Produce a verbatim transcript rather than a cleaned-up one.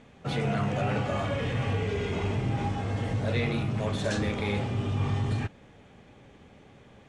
नाम का लड़का रेडी मोटरसाइकिल लेके